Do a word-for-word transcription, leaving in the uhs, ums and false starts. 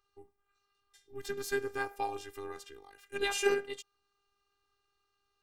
we tend to say that that follows you for the rest of your life. And yep. it should. It